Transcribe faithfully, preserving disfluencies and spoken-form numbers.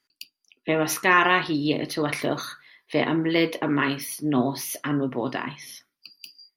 Fe wasgara hi y tywyllwch, fe ymlid ymaith nos anwybodaeth.